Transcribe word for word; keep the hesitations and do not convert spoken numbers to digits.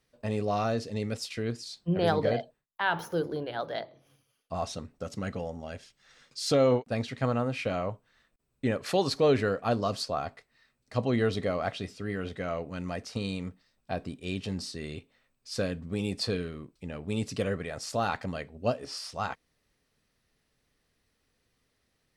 Any lies? Any mistruths? Nailed it. Absolutely nailed it. Awesome. That's my goal in life. So thanks for coming on the show. You know, full disclosure, I love Slack. A couple of years ago, actually three years ago, when my team at the agency said, we need to, you know, we need to get everybody on Slack. I'm like, what is Slack?